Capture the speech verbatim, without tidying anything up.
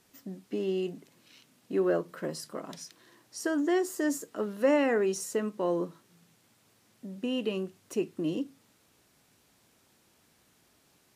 bead you will crisscross. So this is a very simple beading technique.